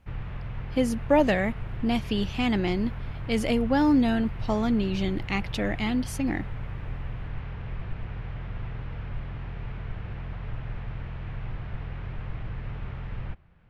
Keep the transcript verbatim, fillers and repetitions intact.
His brother, Nephi Hanneman, is a well-known Polynesian actor and singer.